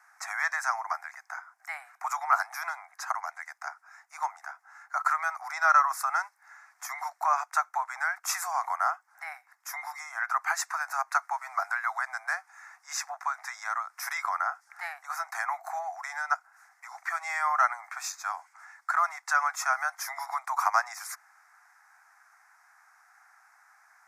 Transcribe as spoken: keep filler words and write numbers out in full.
제외 대상으로 만들겠다. 네. 보조금을 안 주는 차로 만들겠다. 이겁니다. 그러니까 그러면 우리나라로서는 중국과 합작법인을 취소하거나 네. 중국이 예를 들어 팔십 퍼센트 합작법인 만들려고 했는데 이십오 퍼센트 이하로 줄이거나 네. 이것은 대놓고 우리는 미국 편이에요라는 표시죠. 그런 입장을 취하면 중국은 또 가만히 있을 수